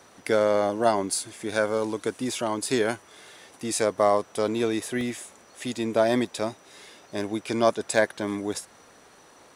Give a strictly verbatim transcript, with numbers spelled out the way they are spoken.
uh, rounds. If you have a look at these rounds here, these are about uh, nearly three feet in diameter, and we cannot attack them with